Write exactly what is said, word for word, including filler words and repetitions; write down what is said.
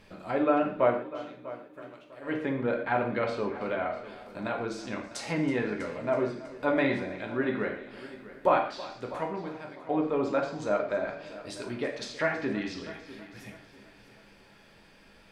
I learned by learning by pretty much everything that Adam Gussell put out, and that was, you know, ten years ago, and that was amazing and really great. But the problem with having all of those lessons out there is that we get distracted easily. We think,